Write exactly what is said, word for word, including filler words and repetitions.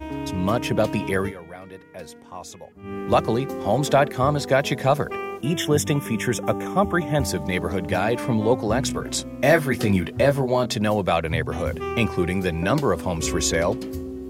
as much about the area around it as possible. Luckily, Homes dot com has got you covered. Each listing features a comprehensive neighborhood guide from local experts. Everything you'd ever want to know about a neighborhood, including the number of homes for sale,